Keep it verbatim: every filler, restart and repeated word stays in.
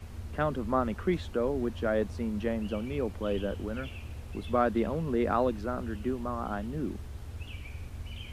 Count of Monte Cristo, which I had seen James O'Neill play that winter, was by the only Alexandre Dumas I knew.